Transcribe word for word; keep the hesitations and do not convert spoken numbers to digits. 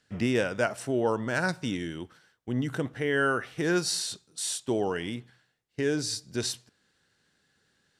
idea that for Matthew, when you compare his story, his dis